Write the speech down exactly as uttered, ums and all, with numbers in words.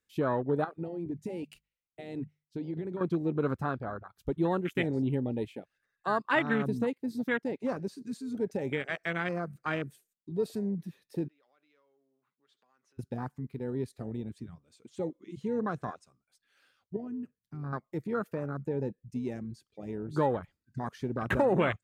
show without knowing the take. And so you're going to go into a little bit of a time paradox, but you'll understand yes. when you hear Monday's show. Um, I agree um, with this take. This is a fair take. Yeah, this is this is a good take. And I have I have listened to the audio responses back from Kadarius Toney, and I've seen all this. So here are my thoughts on this. One, uh, if you're a fan out there that D Ms players, go away. Talk shit about that. Go away.